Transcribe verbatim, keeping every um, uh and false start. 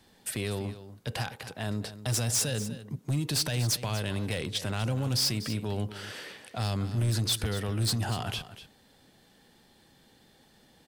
feel attacked. And as I said, we need to stay inspired and engaged, and I don't want to see people um, losing spirit or losing heart.